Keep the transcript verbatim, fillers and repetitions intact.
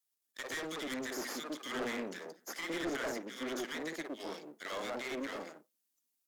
È tempo di mettersi sotto tormento. Scrivi le frasi più velocemente che puoi. Prova e riprova.